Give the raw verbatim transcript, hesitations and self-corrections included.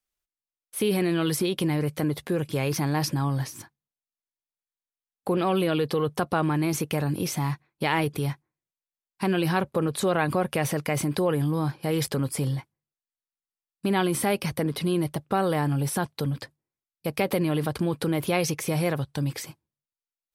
Siihen en olisi ikinä yrittänyt pyrkiä isän läsnä ollessa. Kun Olli oli tullut tapaamaan ensi kerran isää ja äitiä, hän oli harpponut suoraan korkeaselkäisen tuolin luo ja istunut sille. Minä olin säikähtänyt niin, että palleaan oli sattunut, ja käteni olivat muuttuneet jäisiksi ja hervottomiksi.